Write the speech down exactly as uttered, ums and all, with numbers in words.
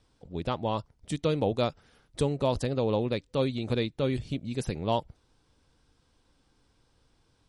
回答話絕對冇㗎，中國正喺度努力兌現佢哋對協議嘅承諾。